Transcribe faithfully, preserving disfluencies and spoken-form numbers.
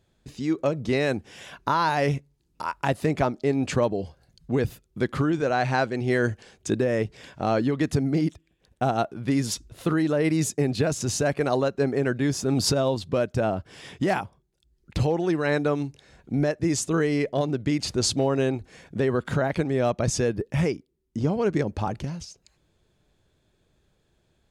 With you again. I I think I'm in trouble with the crew that I have in here today. Uh, you'll get to meet uh, these three ladies in just a second. I'll let them introduce themselves. But uh, yeah, totally random. Met these three on the beach this morning. They were cracking me up. I said, hey, y'all want to be on podcast?